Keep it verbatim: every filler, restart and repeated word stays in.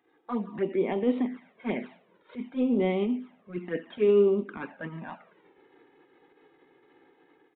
Oh, but the other head sitting there with the tail uh, turning up.